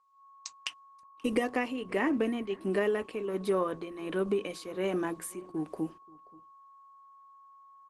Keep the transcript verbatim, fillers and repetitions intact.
Higa ka higa, Benedict Ngala kelo joode Nairobi e sherehe mag sikuku.